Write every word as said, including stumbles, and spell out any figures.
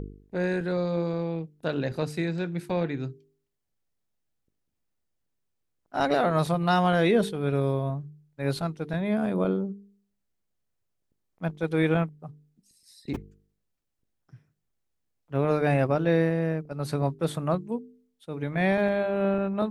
Pero tan lejos sí de ser mi favorito. Ah, claro, no son nada maravillosos, pero de que son entretenidos, igual me entretuvieron harto. Sí. Recuerdo que a mi papá le, cuando se compró su notebook, su primer notebook,